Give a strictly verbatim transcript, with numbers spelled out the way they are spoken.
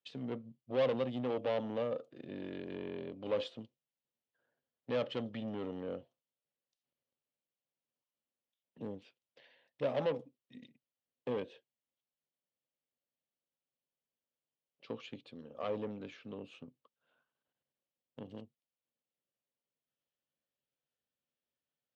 Şimdi bu aralar yine o bağımlılığa, eee, bulaştım. Ne yapacağımı bilmiyorum ya. Evet. Ya, ama, iii Evet, çok çektim ya. Ailemde şunu olsun. Hı hı.